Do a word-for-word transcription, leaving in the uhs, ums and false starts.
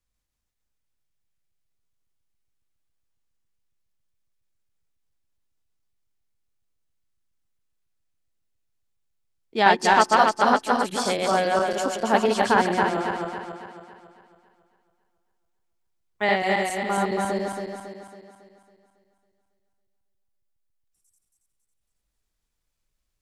Ya çat çat daha kötü bir şey bu arada. Çok daha geç kaynıyor. Evet, maalesef.